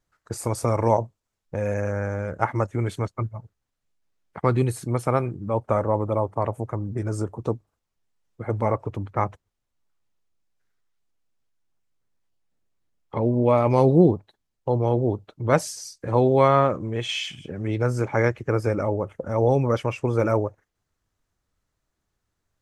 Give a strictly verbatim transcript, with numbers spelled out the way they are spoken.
قصه مثلا رعب. آه، احمد يونس مثلا. احمد يونس مثلا اللي هو بتاع الرعب ده، لو تعرفه كان بينزل كتب. بحب اقرا الكتب بتاعته. هو موجود. هو موجود بس هو مش بينزل حاجات كتيرة زي الأول، أو هو مبقاش مشهور زي الأول.